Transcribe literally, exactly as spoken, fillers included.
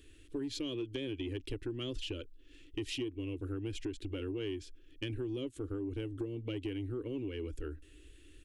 for he saw that Vanity had kept her mouth shut, if she had won over her mistress to better ways, and her love for her would have grown by getting her own way with her.